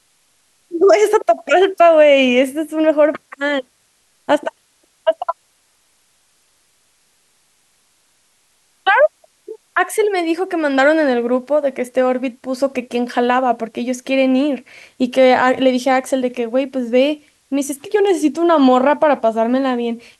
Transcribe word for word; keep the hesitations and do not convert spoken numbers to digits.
No es Atapualpa, güey. Este es un mejor plan. Hasta, hasta Axel me dijo que mandaron en el grupo de que este Orbit puso que quién jalaba porque ellos quieren ir. Y que a- le dije a Axel de que, güey, pues ve. Me dice, es que yo necesito una morra para pasármela bien.